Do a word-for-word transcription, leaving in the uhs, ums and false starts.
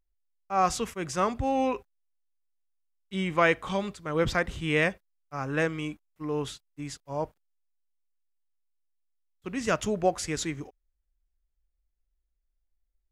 Uh, so for example, if I come to my website here, uh, let me close this up. So this is your toolbox here. So if you